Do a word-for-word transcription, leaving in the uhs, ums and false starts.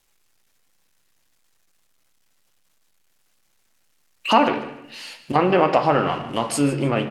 春なんでまた春なの？夏、今